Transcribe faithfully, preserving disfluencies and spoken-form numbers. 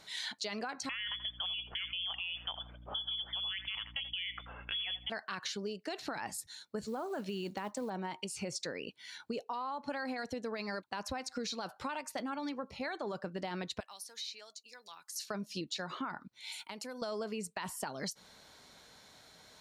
Jen got tired. Are actually good for us. With LolaVie, that dilemma is history. We all put our hair through the ringer. That's why it's crucial to have products that not only repair the look of the damage, but also shield your locks from future harm. Enter LolaVie's bestsellers.